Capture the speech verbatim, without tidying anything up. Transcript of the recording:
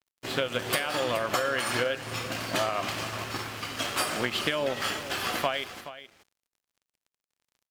So the cattle are very good. Um, we still fight, fight.